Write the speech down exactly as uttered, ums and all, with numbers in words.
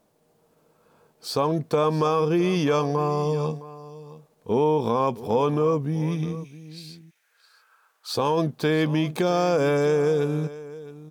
Sancta Maria, ora pro nobis. Sancte Michael,